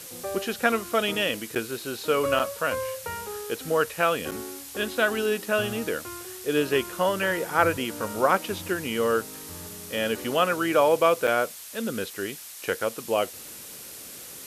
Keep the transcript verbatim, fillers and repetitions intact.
which is kind of a funny name because this is so not French. It's more Italian, and it's not really Italian either. It is a culinary oddity from Rochester, New York, and if you want to read all about that and the mystery, check out the blog.